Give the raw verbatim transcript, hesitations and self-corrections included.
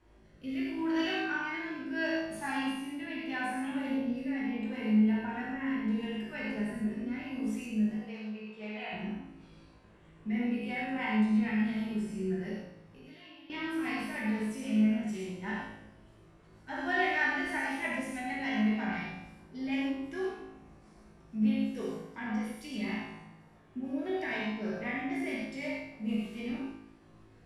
ഇതിൽ കൂടുതലും അങ്ങനെ നമുക്ക് സൈസിൻ്റെ വ്യത്യാസങ്ങൾ വലിയ കാര്യമായിട്ട് വരുന്നില്ല. പല ബ്രാൻഡുകൾക്ക് വ്യത്യാസമുണ്ട്. ഞാൻ യൂസ് ചെയ്യുന്നത് ബെംബിക്കയുടെ ആണ്. ബെംബിക്കയുടെ ബ്രാൻഡിൻ്റെ ആണ് ഞാൻ യൂസ് ചെയ്യുന്നത്. ഇതിൽ എങ്ങനെയാണ് സൈസ് അഡ്ജസ്റ്റ് ചെയ്യുന്നതെന്ന് വെച്ച് കഴിഞ്ഞാൽ, അതുപോലെ തന്നെ അതിൽ സൈസ് അഡ്ജസ്റ്റ്മെൻറ്റിൻ്റെ കാര്യം കൂടി പറയാം. ലെങ്ത്തും വിഡ്ത്തും അഡ്ജസ്റ്റ് ചെയ്യാൻ മൂന്ന് ടൈപ്പ്, രണ്ട് സെറ്റ് വിഡ്ത്തിനും